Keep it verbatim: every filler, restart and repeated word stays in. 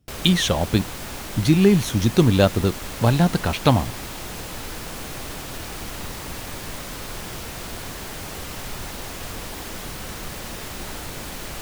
ഈ ഷോപ്പിംഗ് ജില്ലയിൽ ശുചിത്വമില്ലാത്തത് വല്ലാത്ത കഷ്ടമാണ്.